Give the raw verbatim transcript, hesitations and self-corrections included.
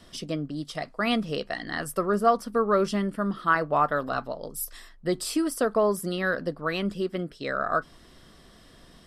Michigan Beach at Grand Haven as the result of erosion from high water levels. The two circles near the Grand Haven Pier are